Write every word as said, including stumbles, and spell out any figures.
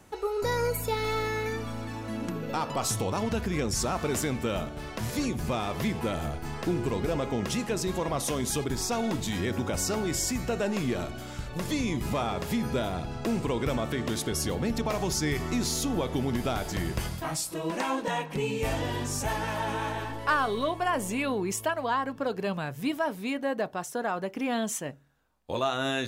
Abundância. A Pastoral da Criança apresenta Viva a Vida, um programa com dicas e informações sobre saúde, educação e cidadania. Viva a Vida, um programa feito especialmente para você e sua comunidade. Pastoral da Criança. Alô Brasil, está no ar o programa Viva a Vida da Pastoral da Criança. Olá